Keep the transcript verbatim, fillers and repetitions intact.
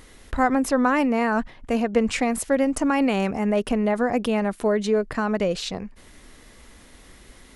Apartments are mine now. They have been transferred into my name, and they can never again afford you accommodation.